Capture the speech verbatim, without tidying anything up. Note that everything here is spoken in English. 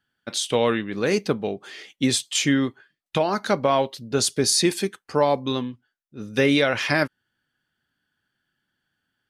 that story relatable is to talk about the specific problem they are having.